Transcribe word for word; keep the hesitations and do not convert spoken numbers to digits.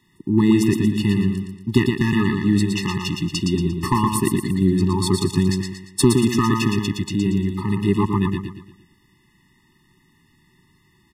ways that you can get better at using ChatGPT and prompts that you can use and all sorts of things. So if you tried ChatGPT and you kind of gave up on it,